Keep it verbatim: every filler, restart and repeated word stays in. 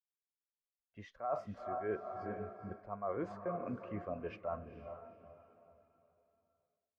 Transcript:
Die Straßenzüge sind mit Tamarisken und Kiefern bestanden.